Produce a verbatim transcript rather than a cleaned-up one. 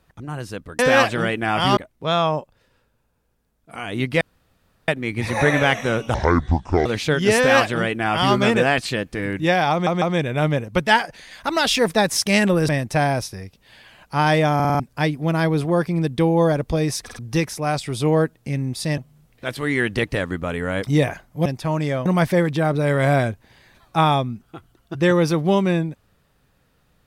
I'm not a zipper. Nostalgia right now. You, well, all right, you get at me because you're bringing back the, the hyper shirt yeah, nostalgia right now. If you I'm remember that shit, dude. Yeah, I'm, I'm, I'm in it. I'm in it. But that I'm not sure if that scandal is fantastic. I, uh, I when I was working the door at a place, Dick's Last Resort in San. That's where you're a dick to everybody, right? Yeah, Antonio. One of my favorite jobs I ever had. Um, there was a woman